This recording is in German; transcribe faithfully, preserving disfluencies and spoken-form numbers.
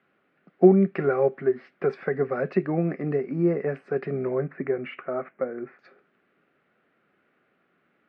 Unglaublich, dass Vergewaltigung in der Ehe erst seit den neunzigern strafbar ist.